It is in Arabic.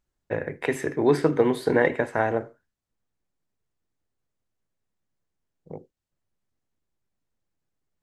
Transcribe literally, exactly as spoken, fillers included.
كسب وصل لنص نهائي كأس عالم.